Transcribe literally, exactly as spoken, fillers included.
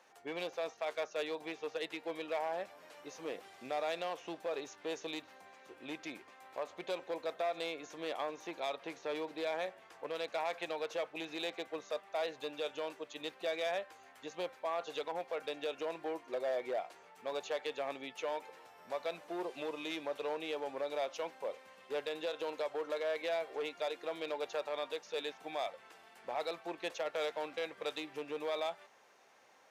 विभिन्न संस्था का सहयोग भी सोसाइटी को मिल रहा है। इसमें Narayana super speciality hospital Kolkata ने इसमें आंशिक आर्थिक सहयोग दिया है। उन्होंने कहा कि नौगछिया पुलिस जिले के कुल सत्ताईस डेंजर जोन को चिन्हित किया गया है, जिसमें पांच जगहों पर डेंजर जोन बोर्ड लगाया गया। नौगछिया के जहानवी चौक, मकनपुर, मुरली, मदरौनी एवं रंगरा चौक पर यह डेंजर जोन का बोर्ड लगाया गया। वहीं कार्यक्रम में नौगछिया थानाध्यक्ष शैलेश कुमार, भागलपुर के चार्टर अकाउंटेंट प्रदीप झुंझुनवाला,